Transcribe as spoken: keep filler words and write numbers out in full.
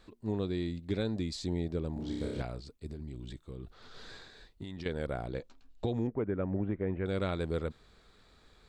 uno dei grandissimi della musica jazz e del musical in generale, comunque della musica in generale verrebbe